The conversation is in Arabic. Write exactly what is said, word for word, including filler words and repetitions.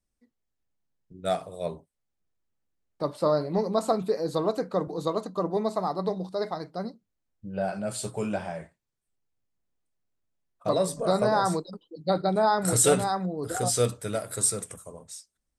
لا غلط. طب ثواني، ممكن مثلا في ذرات الكربون، ذرات الكربون مثلا عددهم مختلف عن التانية؟ لا نفس كل حاجة. طب خلاص بقى ده ناعم خلاص. وده مش- ده, ده ناعم وده خسرت. ناعم وده. خسرت لا خسرت خلاص.